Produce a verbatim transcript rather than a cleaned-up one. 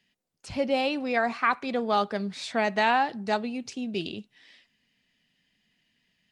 Today, we are happy to welcome Shraddha W T B.